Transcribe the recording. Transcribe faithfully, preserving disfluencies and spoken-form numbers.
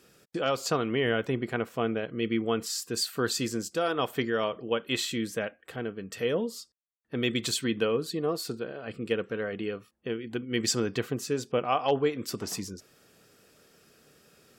I was telling Mir, I think it'd be kind of fun that maybe once this first season's done, I'll figure out what issues that kind of entails and maybe just read those, you know, so that I can get a better idea of maybe some of the differences. But I'll, I'll wait until the season's.